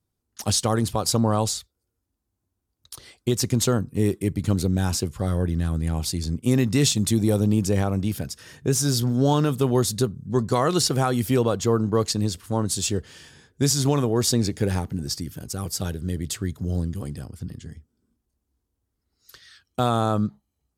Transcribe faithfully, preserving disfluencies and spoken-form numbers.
a starting spot somewhere else, it's a concern. It, it becomes a massive priority now in the offseason, in addition to the other needs they had on defense. This is one of the worst, regardless of how you feel about Jordan Brooks and his performance this year, this is one of the worst things that could have happened to this defense outside of maybe Tariq Woolen going down with an injury. Um,